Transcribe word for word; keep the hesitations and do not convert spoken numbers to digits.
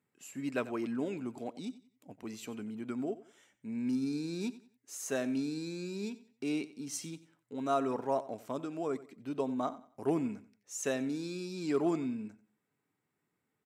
suivi de la voyelle longue, le grand I, en position de milieu de mot. Mi, sami. Et ici, on a le ra en fin de mot avec deux damma. Run, samirun.